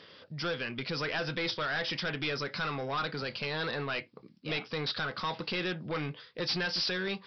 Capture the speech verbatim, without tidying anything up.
driven, because like as a bass player I actually try to be as like kind of melodic as I can and like yeah. make things kind of complicated when it's necessary,